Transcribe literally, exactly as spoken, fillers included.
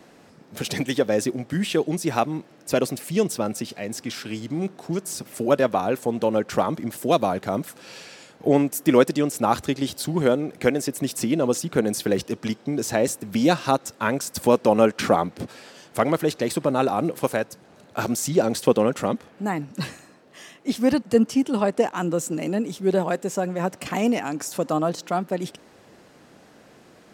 verständlicherweise um Bücher, und Sie haben zweitausendvierundzwanzig eins geschrieben, kurz vor der Wahl von Donald Trump im Vorwahlkampf. Und die Leute, die uns nachträglich zuhören, können es jetzt nicht sehen, aber Sie können es vielleicht erblicken. Das heißt, wer hat Angst vor Donald Trump? Fangen wir vielleicht gleich so banal an. Frau Veit, haben Sie Angst vor Donald Trump? Nein. Ich würde den Titel heute anders nennen. Ich würde heute sagen, wer hat keine Angst vor Donald Trump, weil ich